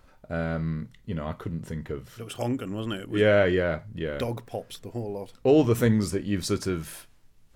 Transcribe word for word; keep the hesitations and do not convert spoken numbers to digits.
Um, you know, I couldn't think of... It was honking, wasn't it? it was yeah, yeah, yeah. Dog pops, the whole lot. All the things that you've sort of